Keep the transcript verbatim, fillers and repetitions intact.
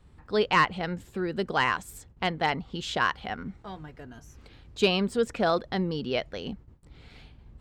at him through the glass, and then he shot him. Oh, my goodness. James was killed immediately.